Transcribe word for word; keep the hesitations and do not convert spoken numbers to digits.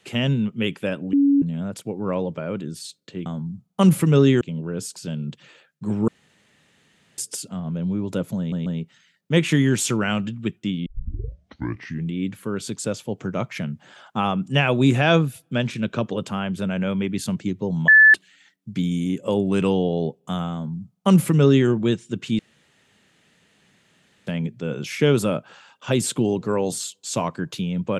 can make that leap. You know, that's what we're all about, is taking um, unfamiliar risks and growth. Um, and we will definitely make sure you're surrounded with the what you need for a successful production. Um, now, we have mentioned a couple of times, and I know maybe some people might be a little um, unfamiliar with the piece thing. The show's a high school girls soccer team, but